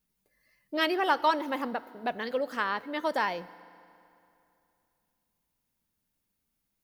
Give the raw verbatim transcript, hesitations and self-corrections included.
งานที่พารากอนทำไมทำแบบแบบนั้นกับลูกค้าพี่ไม่เข้าใจ